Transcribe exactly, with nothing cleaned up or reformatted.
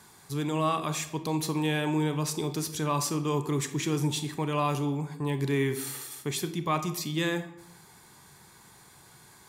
Zvinula až po tom, co mě můj nevlastní otec přihlásil do kroužku železničních modelářů někdy ve čtvrtý, pátý třídě.